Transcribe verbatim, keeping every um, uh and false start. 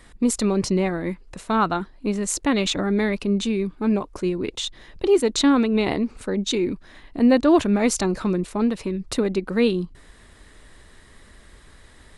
Mister Montenero, the father, is a Spanish or American Jew, I'm not clear which, but he's a charming man for a Jew, and the daughter most uncommon fond of him, to a degree.